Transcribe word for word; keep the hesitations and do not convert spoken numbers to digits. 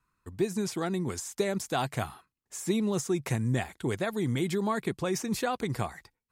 Your business running with Stamps dot com. Seamlessly connect with every major marketplace and shopping cart.